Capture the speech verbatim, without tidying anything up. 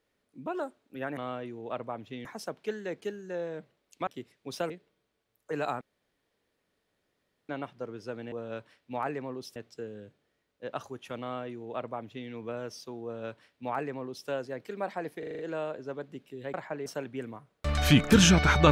بلى يعني ماي وأربعة وعشرين حسب كل كل ماركة مسلسل إلى أعمال. نحضر بالزمن ومعلم الأستاذ أخوة شناي وأربعة وعشرين وبس ومعلم الأستاذ، يعني كل مرحلة في إلى إذا بدك هي مرحلة سلبية المع فيك ترجع تحضر